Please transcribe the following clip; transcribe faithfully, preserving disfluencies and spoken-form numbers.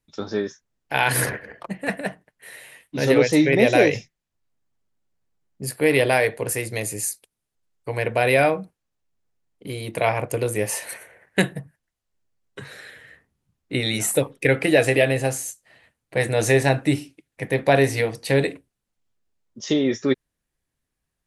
Entonces, Ah, y no, yo solo seis escogería la B. meses. Yo escogería la B por seis meses. Comer variado y trabajar todos los días. Y listo. Creo que ya serían esas. Pues no sé, Santi, ¿qué te pareció? Chévere. Sí, estuve